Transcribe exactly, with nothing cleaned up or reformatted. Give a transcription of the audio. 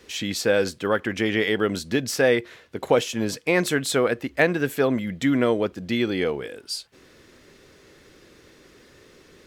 She says, director J J Abrams did say the question is answered, so at the end of the film, you do know what the dealio is.